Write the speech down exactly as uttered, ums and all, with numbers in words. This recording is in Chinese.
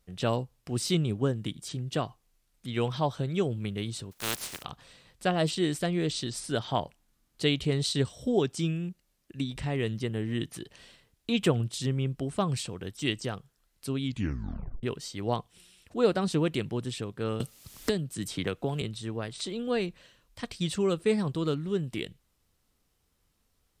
本周不信你问李清照，李荣浩很有名的一首歌曲啦。再来是三月十四号，这一天是霍金离开人间的日子。一种执迷不放手的倔强，足以有希望。我有当时会点播这首歌邓紫棋的《光年之外》，是因为他提出了非常多的论点，